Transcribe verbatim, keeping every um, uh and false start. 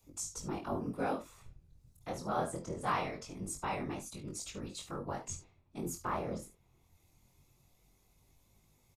to my own growth, as well as a desire to inspire my students to reach for what inspires